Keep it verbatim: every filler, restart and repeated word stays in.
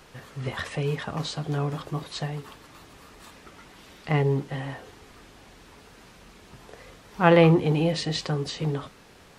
wegvegen als dat nodig mocht zijn. En uh, alleen in eerste instantie nog